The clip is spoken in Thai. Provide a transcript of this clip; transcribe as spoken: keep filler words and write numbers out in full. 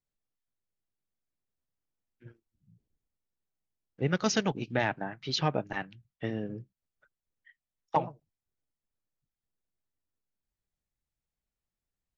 เฮ้ยมันก็สนุกอีกแบบนะพี่ชอบแบบนั้นเออของ